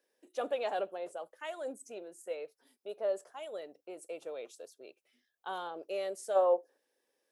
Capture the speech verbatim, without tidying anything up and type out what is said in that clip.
jumping ahead of myself, Kylan's team is safe because Kylan is H O H this week. Um, and so